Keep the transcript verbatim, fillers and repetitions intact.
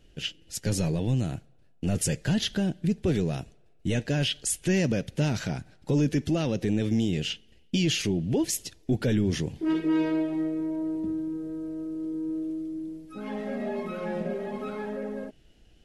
— сказала вона. На це качка відповіла: «Яка ж з тебе, птаха, коли ти плавати не вмієш? І шубовсть у калюжу».